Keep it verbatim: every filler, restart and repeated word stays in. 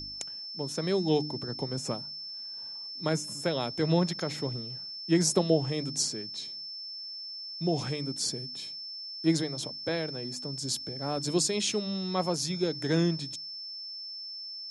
Bom, você é meio louco para começar. Mas, sei lá, tem um monte de cachorrinho. E eles estão morrendo de sede. Morrendo de sede. E eles vêm na sua perna e estão desesperados. E você enche uma vasilha grande de